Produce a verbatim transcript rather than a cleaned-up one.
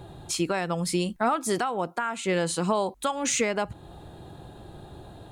奇怪的东西。然后直到我大学的时候，中学的